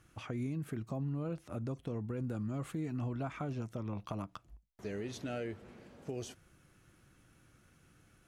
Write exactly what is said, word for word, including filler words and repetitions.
الصحيين في الكومنولث الدكتور بريندا ميرفي أنه لا حاجة للقلق. There is no force